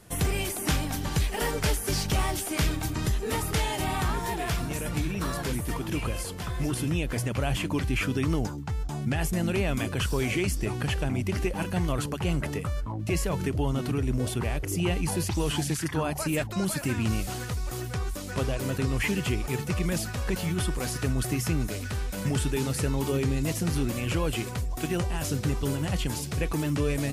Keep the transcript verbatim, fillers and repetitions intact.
Nėra eilinis politikų triukas. Mūsų niekas neprašė kurti šių dainų. Mes nenorėjome kažko įžeisti, kažkam įtikti ar kam nors pakenkti. Tiesiog tai buvo natūrali mūsų reakcija į susiklošusią situaciją mūsų tėvynėje. Padarėme tai nuoširdžiai ir tikimės, kad jūs suprasite mus teisingai. Mūsų dainose naudojami necenzūriniai žodžiai, todėl esant nepilnamečiams rekomenduojame